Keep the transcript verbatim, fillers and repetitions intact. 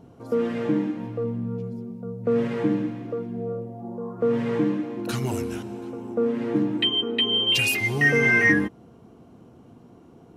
Come on now. Just move.